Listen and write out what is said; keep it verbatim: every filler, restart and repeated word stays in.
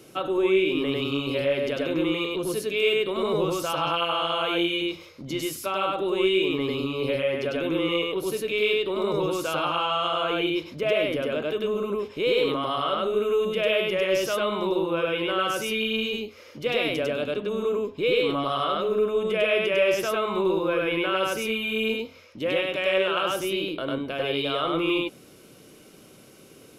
अब कोई नहीं है जग में उसके तुम हो सहाय, जिसका कोई नहीं है जग में उसके तुम हो सहाय। जय जगत गुरु हे महागुरु, जय जय शंभु अविनाशी। जय जगत गुरु हे महागुरु, जय जय शंभु अविनाशी। जय कैलासी अंतर्यामी।